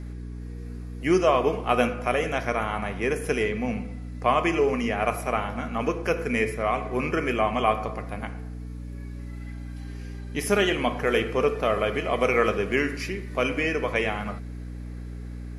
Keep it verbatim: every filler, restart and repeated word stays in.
யூதாவும் அதன் தலைநகரான எருசலேமும் பாபிலோனிய அரசரான நபுக்கத்நேசரால் ஒன்றுமில்லாமல் ஆக்கப்பட்டன. இஸ்ரேல் மக்களை பொறுத்த அளவில் அவர்களது வீழ்ச்சி பல்வேறு வகையான